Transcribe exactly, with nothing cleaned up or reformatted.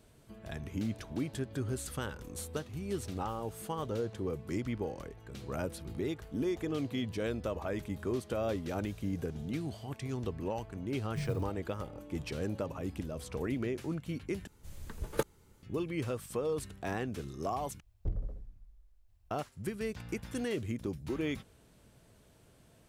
And he tweeted to his fans that he is now father to a baby boy. Congrats Vivek. लेकिन उनकी जयंता भाई की co-star यानी कि the new hottie on the block Neha Sharma ने कहा कि जयंता भाई की लव स्टोरी में उनकी int will be her first and last. विवेक इतने भी तो बुरे